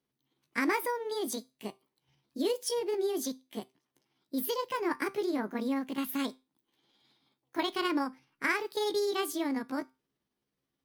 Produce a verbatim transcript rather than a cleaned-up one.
Amazon Music、YouTube Music、いずれかのアプリをご利用ください。これからも アールケービー ラジオのポッ